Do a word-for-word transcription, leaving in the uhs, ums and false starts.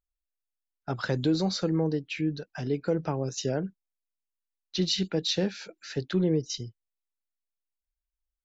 Après deux ans seulement d'études à l'école paroissiale, Tchitchipatchev fait tous les métiers.